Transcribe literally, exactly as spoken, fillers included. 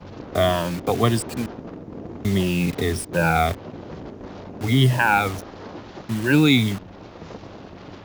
Um, but what is confusing me is that we have really